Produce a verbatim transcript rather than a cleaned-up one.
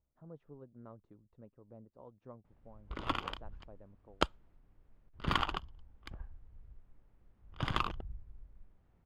How much will it amount to to make your bandits all drunk with wine and satisfy them with gold?